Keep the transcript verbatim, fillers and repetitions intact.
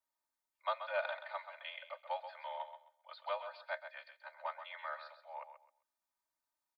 Munter and Company of Baltimore was well respected and won numerous awards.